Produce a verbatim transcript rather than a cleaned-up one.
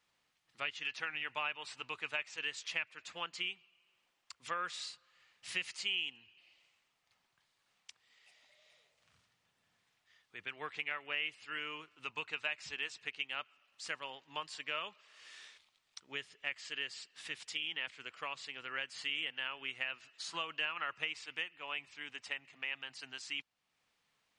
I invite you to turn in your Bibles to the book of Exodus, chapter twenty, verse fifteen. We've been working our way through the book of Exodus, picking up several months ago with Exodus fifteen after the crossing of the Red Sea, and now we have slowed down our pace a bit, going through the Ten Commandments in this evening.